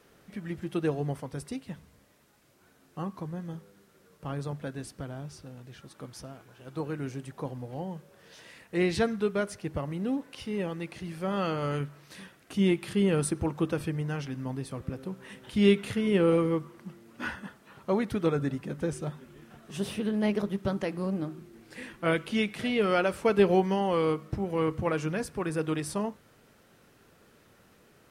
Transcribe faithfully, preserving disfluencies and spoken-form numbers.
Il publie plutôt des romans fantastiques. Hein, quand même. Hein. Par exemple, Hades Palace, euh, des choses comme ça. J'ai adoré Le Jeu du Cormoran. Et Jeanne de Batz, qui est parmi nous, qui est un écrivain euh, qui écrit, euh, c'est pour le quota féminin, je l'ai demandé sur le plateau, qui écrit... Euh... ah oui, tout dans la délicatesse. Hein. Je suis le nègre du Pentagone. Euh, qui écrit euh, à la fois des romans euh, pour, euh, pour la jeunesse, pour les adolescents,